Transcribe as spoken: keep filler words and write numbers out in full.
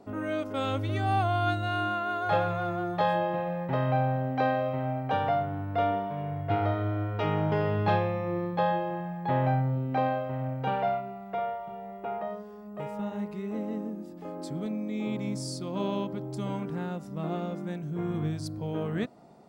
proof of your love. If I give to a needy soul but don't have love, then who is poor?